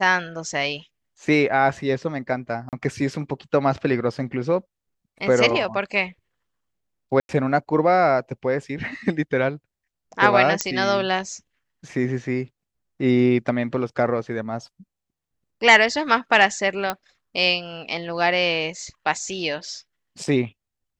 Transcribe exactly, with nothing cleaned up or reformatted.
Dándose ahí. Sí, ah, sí, eso me encanta. Aunque sí es un poquito más peligroso incluso, ¿En serio? pero ¿Por qué? pues en una curva te puedes ir, literal. Te Ah, bueno, vas si no y doblas. sí, sí, sí. Y también por los carros y demás. Claro, eso es más para hacerlo en, en lugares vacíos. Sí.